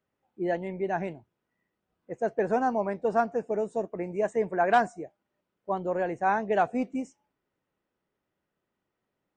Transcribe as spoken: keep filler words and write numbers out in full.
y daño en bien ajeno. Estas personas momentos antes fueron sorprendidas en flagrancia cuando realizaban grafitis